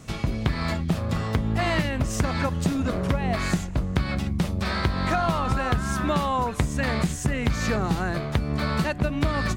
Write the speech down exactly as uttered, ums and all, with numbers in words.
and suck up to the press, cause that small sensation that the mugs